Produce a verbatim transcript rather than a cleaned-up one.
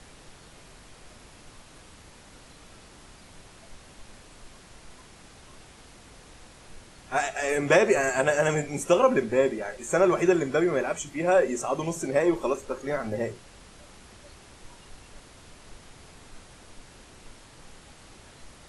امبابي، انا انا مستغرب لامبابي، يعني السنه الوحيده اللي امبابي ما يلعبش فيها يصعدوا نص نهائي وخلاص داخلين على النهائي.